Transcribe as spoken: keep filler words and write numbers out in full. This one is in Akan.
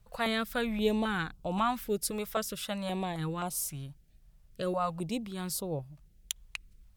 kwan afa wiem a ɔmanfo tumi fa so hwɛ nneɛma a ɛwɔ ase ɛwɔ agodibea nso wɔ ho